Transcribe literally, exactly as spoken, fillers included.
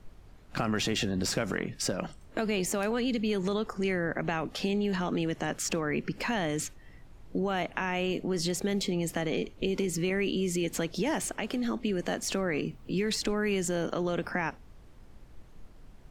conversation and discovery. So okay, so I want you to be a little clearer about, can you help me with that story? Because what I was just mentioning is that it, it is very easy. It's like, yes, I can help you with that story. Your story is a, a load of crap.